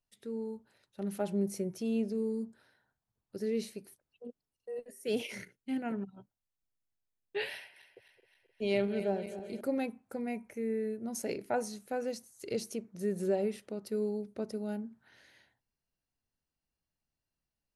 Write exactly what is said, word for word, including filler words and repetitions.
isto já não faz muito sentido, outras vezes fico feliz. Sim, é normal. Sim, é verdade. E como é, que- como é que, não sei, fazes, fazes este, este tipo de desejos para o teu, para o teu ano?